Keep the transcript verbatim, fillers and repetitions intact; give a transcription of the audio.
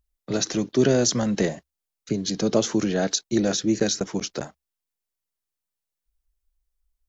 L'estructura es manté, fins i tot els forjats i les bigues de fusta.